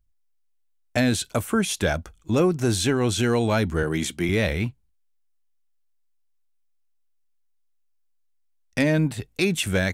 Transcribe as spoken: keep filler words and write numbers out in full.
As a first step, load the zero zero Libraries B A and H V A